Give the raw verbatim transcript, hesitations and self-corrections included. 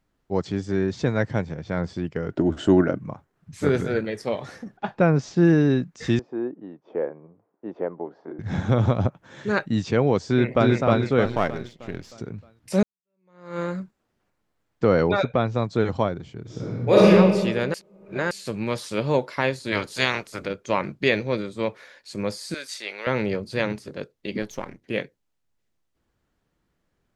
我其实现在看起来像是一个读书人嘛，对不对？是是，没错。但是其实以前以前不是，那以前我是嗯，班上最坏的学生。真的吗？对，我是那班上最坏的学生。我挺好奇的，那那什么时候开始有这样子的转变，或者说什么事情让你有这样子的一个转变？